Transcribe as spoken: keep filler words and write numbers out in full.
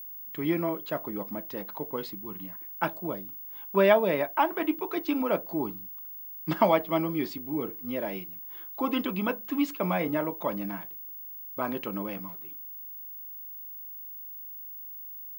To yeno chako ywak matek kokwayo Sibuor niya, akwayi, weya weya, an be dipo ka chieng' moro akonyi. Ma wach manomiyo Sibuor nyiero ahinya. Kodhi to gima thwis kamae nyalo konye nade? Bang'e to noweye ma odhi.